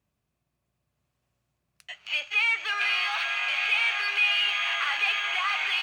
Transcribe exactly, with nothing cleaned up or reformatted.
This is real, this is me, I'm exactly